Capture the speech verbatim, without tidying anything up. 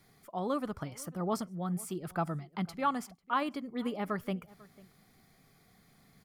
all over the place, that there wasn't one seat of government. And to be honest, I didn't really ever think